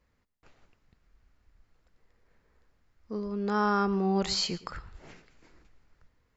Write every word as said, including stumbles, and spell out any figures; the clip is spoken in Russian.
луна морсик